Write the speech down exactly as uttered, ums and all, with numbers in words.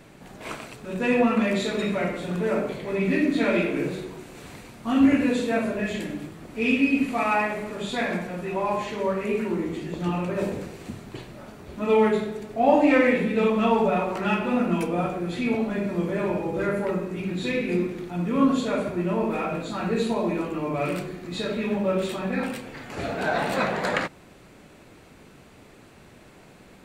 that they want to make seventy-five percent available. What he didn't tell you is, under this definition, eighty-five percent of the offshore acreage is not available. In other words, all the areas we don't know about, we're not going to know about because he won't make them available. Therefore, he can say to you, I'm doing the stuff that we know about. It's not his fault we don't know about it, except he won't let us find out.